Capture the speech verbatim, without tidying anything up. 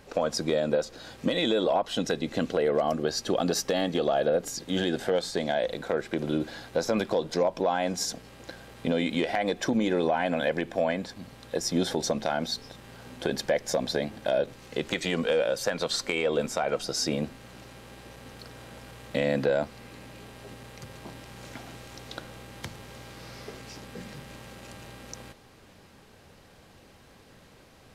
points again. There's many little options that you can play around with to understand your LiDAR. That's usually the first thing I encourage people to do. There's something called drop lines. You know, you, you hang a two meter line on every point. It's useful sometimes to inspect something. Uh, it gives you a, a sense of scale inside of the scene. And uh,